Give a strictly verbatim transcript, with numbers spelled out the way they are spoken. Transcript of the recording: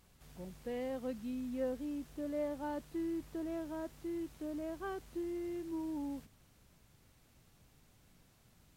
Compère Guillery, te les ras-tu, te les ras-tu, te les ras-tu mourir.